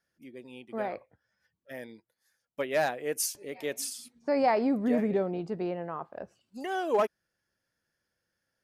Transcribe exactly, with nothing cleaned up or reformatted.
you need to right. go. And, but yeah, it's, it gets. So yeah, you really yeah, don't need to be in an office. No, I